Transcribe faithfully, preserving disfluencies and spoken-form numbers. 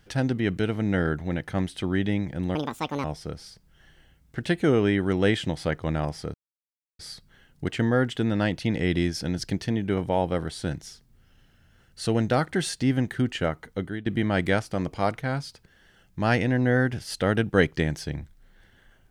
I tend to be a bit of a nerd when it comes to reading and learning about psychoanalysis, particularly relational psychoanalysis, which emerged in the nineteen eighties and has continued to evolve ever since. So when Doctor Steven Kuchuk agreed to be my guest on the podcast, my inner nerd started breakdancing.